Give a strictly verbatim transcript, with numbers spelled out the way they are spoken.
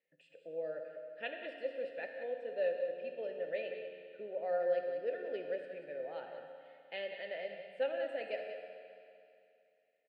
or kind of just disrespectful to the, the people in the ring who are like literally risking their lives. And, and, and some of this I get